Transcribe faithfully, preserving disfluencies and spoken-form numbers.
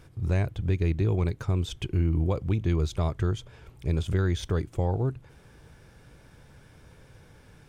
that big a deal when it comes to what we do as doctors, and it's very straightforward.